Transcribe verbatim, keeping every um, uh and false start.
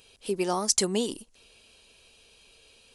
He belongs to me.